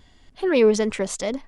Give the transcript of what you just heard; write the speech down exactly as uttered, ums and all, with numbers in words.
Henry was interested.